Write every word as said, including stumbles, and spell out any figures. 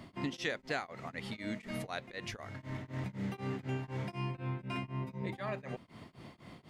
and shipped out on a huge flatbed truck. Hey, Jonathan.